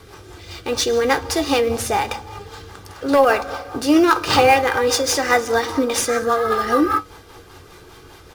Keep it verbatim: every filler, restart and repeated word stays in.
And she went up to him and said, Lord, do you not care that my sister has left me to serve all alone?